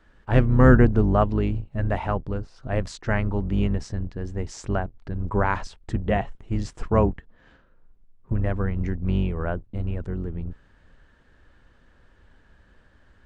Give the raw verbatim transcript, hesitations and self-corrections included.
I have murdered the lovely and the helpless, I have strangled the innocent as they slept, and grasped to death his throat, who never injured me or any other living.